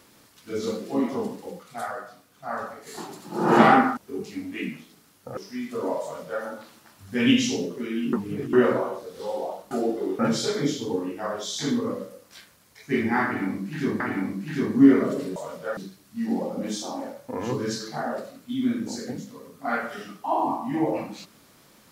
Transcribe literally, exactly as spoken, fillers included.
there's a point of, of clarity, clarification. Can build new things. The streets are upside down. Then you saw clearly, you realised that there are like, and the second story had a similar thing happening. Peter, Peter realised that you are the Messiah. Mm-hmm. So there's clarity, even in the second story. Clarity, ah, you are.